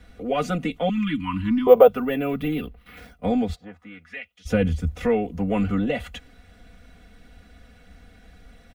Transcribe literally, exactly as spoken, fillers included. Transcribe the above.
wasn't the only one who knew about the Renault deal, almost as if the exec decided to throw the one who left